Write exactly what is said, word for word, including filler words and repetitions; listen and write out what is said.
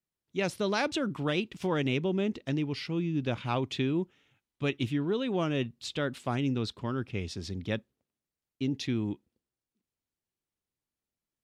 Yes, the labs are great for enablement, and they will show you the how-to. But if you really want to start finding those corner cases and get into